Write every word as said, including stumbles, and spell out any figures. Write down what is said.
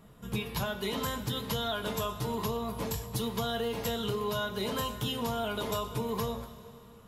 पिठा देना जुगाड़ बापू हो, जुबारे कलुआ देना किवाड़ बापू हो।